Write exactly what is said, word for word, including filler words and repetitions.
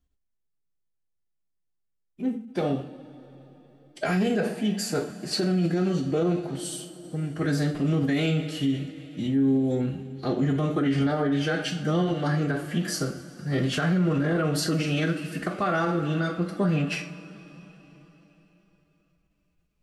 Então, a renda fixa, se eu não me engano, os bancos, como por exemplo o Nubank e o, o Banco Original, eles já te dão uma renda fixa, né? Eles já remuneram o seu dinheiro que fica parado ali na conta corrente.